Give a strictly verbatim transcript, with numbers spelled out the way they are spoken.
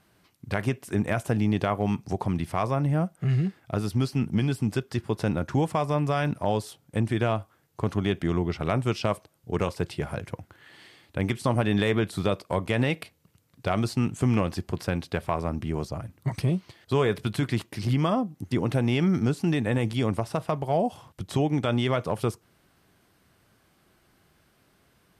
Da geht es in erster Linie darum, wo kommen die Fasern her? Mhm. Also es müssen mindestens siebzig Prozent Naturfasern sein aus entweder kontrolliert biologischer Landwirtschaft oder aus der Tierhaltung. Dann gibt es nochmal den Labelzusatz Organic. Da müssen fünfundneunzig Prozent der Fasern bio sein. Okay. So, jetzt bezüglich Klima. Die Unternehmen müssen den Energie- und Wasserverbrauch, bezogen dann jeweils auf das